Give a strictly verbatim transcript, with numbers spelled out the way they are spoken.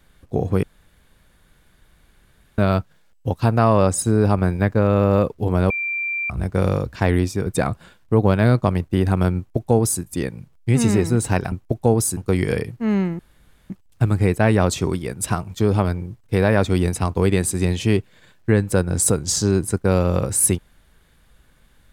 国会。呃，我看到的是他们那个我们的那个凯瑞是有讲，如果那个 committee 他们不够时间，因为其实也是才两不够十个月，嗯，他们可以再要求延长，就是他们可以再要求延长多一点时间去认真的审视这个新